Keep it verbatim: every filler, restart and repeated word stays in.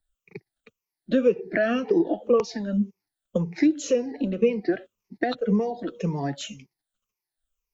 Der wurdt praat oer oplossingen om fytsen yn de winter better mooglik te meitsjen.